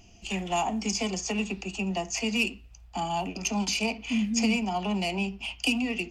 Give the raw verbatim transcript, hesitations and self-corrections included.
Kevla and the Chela Seliki Pekim that Siri Luchonche, Siri Nalo Nani, King Yuri